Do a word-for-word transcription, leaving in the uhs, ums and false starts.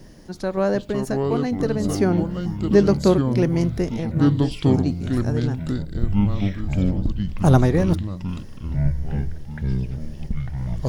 Nuestra rueda de Nuestra prensa rueda con la intervención, con la intervención del doctor Clemente Hernández doctor Rodríguez. Clemente Adelante. Hernández Rodríguez. A la mayoría de los